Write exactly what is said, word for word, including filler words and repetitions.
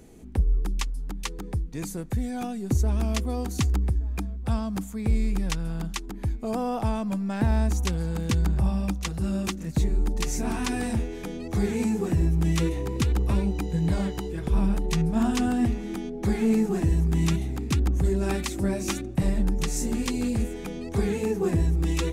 Disappear all your sorrows, I'ma free ya. Oh, I'm a master of the love that you desire. Breathe with me, open up your heart and mind. Breathe with me, relax, rest and receive. Breathe with me,